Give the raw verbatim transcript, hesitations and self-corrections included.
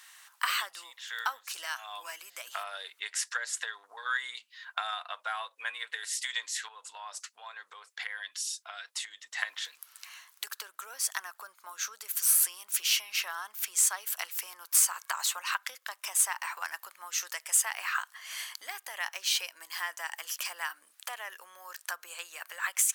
أحد أو كلا والديه. express their worry about many of their students who have lost one or both parents to detention. دكتور جروس، أنا كنت موجودة في الصين في شنشان في صيف ألفين وتسعة عشر، والحقيقة كسائح، وأنا كنت موجودة كسائحة، لا ترى أي شيء من هذا الكلام، ترى الأمور طبيعية، بالعكس